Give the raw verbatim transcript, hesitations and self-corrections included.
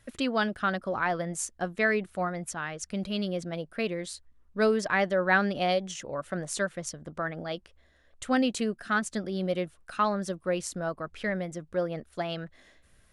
fifty-one conical islands of varied form and size, containing as many craters, rose either around the edge or from the surface of the burning lake. twenty-two constantly emitted columns of gray smoke or pyramids of brilliant flame.